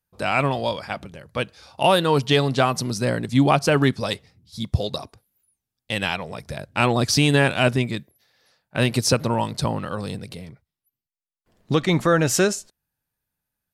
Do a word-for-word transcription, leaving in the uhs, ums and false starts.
I don't know what happened there, but all I know is Jalen Johnson was there. And if you watch that replay, he pulled up. And I don't like that. I don't like seeing that. I think it, I think it set the wrong tone early in the game. Looking for an assist?